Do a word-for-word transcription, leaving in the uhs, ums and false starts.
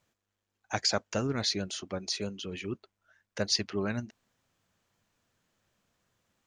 Acceptar donacions, subvencions o ajut, tant si provenen